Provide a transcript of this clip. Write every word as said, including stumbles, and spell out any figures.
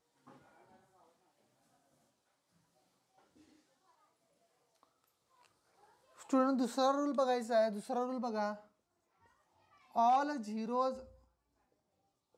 Student दुसरा rule बघायचा आहे. दुसरा रूल बघा, ऑल झिरोज